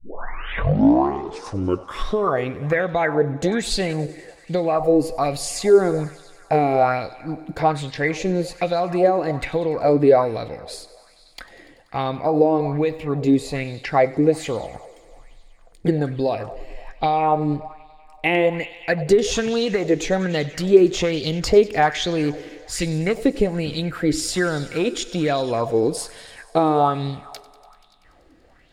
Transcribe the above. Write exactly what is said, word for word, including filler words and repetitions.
from occurring, thereby reducing the levels of serum uh, concentrations of L D L and total L D L levels, um, along with reducing triglycerol in the blood. Um, and additionally, they determined that D H A intake actually significantly increased serum H D L levels, um,